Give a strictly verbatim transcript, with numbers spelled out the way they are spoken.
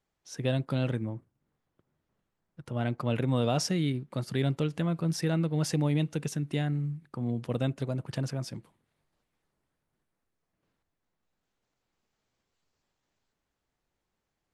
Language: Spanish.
Se quedaron con el ritmo. Tomaron como el ritmo de base y construyeron todo el tema considerando como ese movimiento que sentían como por dentro cuando escuchaban esa canción, po.